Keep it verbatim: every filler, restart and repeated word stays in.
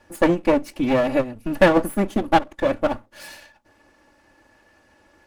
सही कैच किया है, मैं उसी की बात कर रहा हूँ।